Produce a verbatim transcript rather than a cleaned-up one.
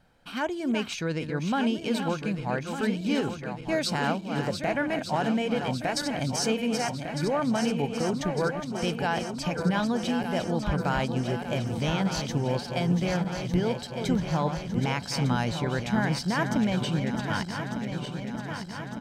How do you make sure that your money is working hard for you? Here's how. With a Betterment automated investment and savings app, your money will go to work. They've got technology that will provide you with advanced tools, and they're built to help maximize your returns, not to mention your time.